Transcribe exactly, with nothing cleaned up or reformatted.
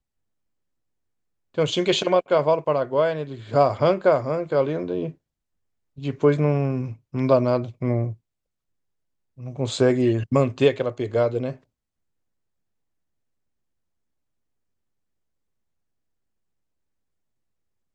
Tem um time que é chamado cavalo paraguai, né? Ele já arranca, arranca ali, e depois não, não dá nada. Não, não consegue manter aquela pegada, né?